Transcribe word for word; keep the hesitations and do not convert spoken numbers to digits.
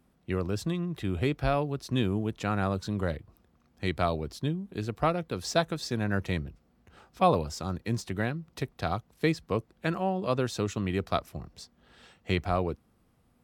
You're listening to Hey Pal, What's New with John, Alex, and Greg. Hey Pal, What's New is a product of Sack of Sin Entertainment. Follow us on Instagram, TikTok, Facebook, and all other social media platforms. Hey Pal, what